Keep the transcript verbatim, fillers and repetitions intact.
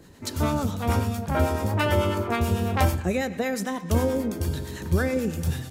Yet there's that bold, brave